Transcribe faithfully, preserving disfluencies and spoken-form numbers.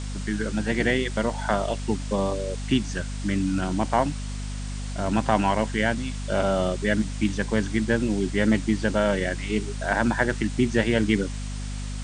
بيبقى مزاجي رايق بروح أطلب آه، بيتزا من مطعم، آه، مطعم أعرفه يعني، آه، بيعمل بيتزا كويس جدا، وبيعمل بيتزا بقى يعني إيه، أهم حاجة في البيتزا هي الجبن.